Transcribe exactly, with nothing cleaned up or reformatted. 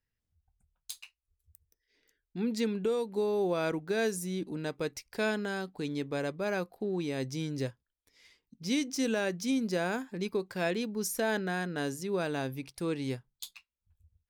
Mji mdogo wa Rugazi unapatikana kwenye barabara kuu ya Jinja. Jiji la Jinja liko karibu sana na ziwa la Victoria.